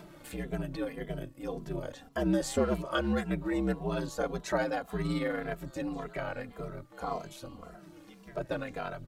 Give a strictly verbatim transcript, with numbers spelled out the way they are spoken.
if you're going to do it, you're going to, you'll do it. And this sort of unwritten agreement was I would try that for a year, and if it didn't work out, I'd go to college somewhere. But then I got a